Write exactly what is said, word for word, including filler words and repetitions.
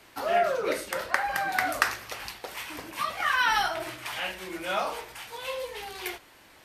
There's Twister. Uno. And Uno.